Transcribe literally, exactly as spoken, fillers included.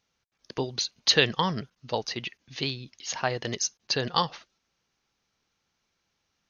The bulb's "turn-on" voltage V is higher than its "turn-off".